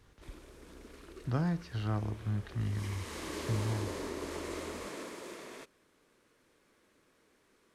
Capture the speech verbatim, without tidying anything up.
Дайте жалобную книгу.